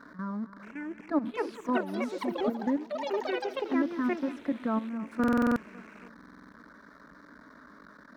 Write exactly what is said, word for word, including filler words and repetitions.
Don't be so stupid. The Countess could go no further.